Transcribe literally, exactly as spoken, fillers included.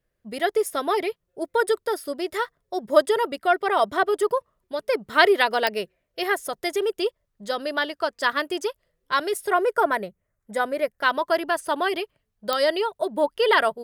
ବିରତି ସମୟରେ ଉପଯୁକ୍ତ ସୁବିଧା ଓ ଭୋଜନ ବିକଳ୍ପର ଅଭାବ ଯୋଗୁଁ ମୋତେ ଭାରି ରାଗ ଲାଗେ। ଏହା ସତେ ଯେମିତି ଜମି ମାଲିକ ଚାହାନ୍ତି ଯେ ଆମେ ଶ୍ରମିକମାନେ ଜମିରେ କାମ କରିବା ସମୟରେ ଦୟନୀୟ ଓ ଭୋକିଲା ରହୁ।